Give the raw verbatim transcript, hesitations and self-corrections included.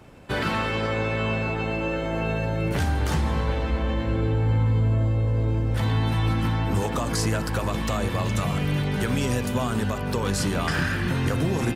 Nuo kaksi jatkavat taivaltaan, ja miehet vaanivat toisiaan, ja vuori